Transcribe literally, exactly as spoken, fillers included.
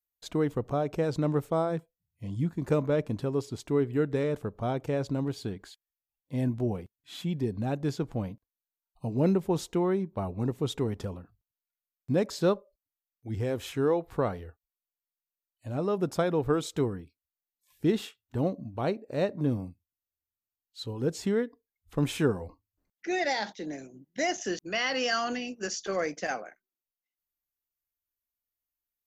story for podcast number five, and you can come back and tell us the story of your dad for podcast number six. And boy, she did not disappoint. A wonderful story by a wonderful storyteller. Next up, we have Cheryl Pryor. And I love the title of her story, Fish Don't Bite at Noon. So let's hear it from Cheryl. Good afternoon. This is Mattione, the storyteller.